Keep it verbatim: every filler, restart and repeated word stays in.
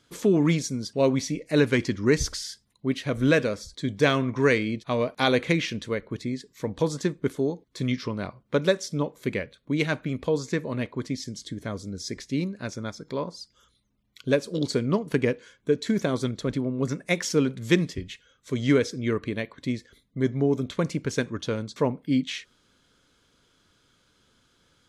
Four reasons why we see elevated risks, which have led us to downgrade our allocation to equities from positive before to neutral now. But let's not forget, we have been positive on equity since two thousand sixteen as an asset class. Let's also not forget that two thousand twenty-one was an excellent vintage for U S and European equities with more than twenty percent returns from each.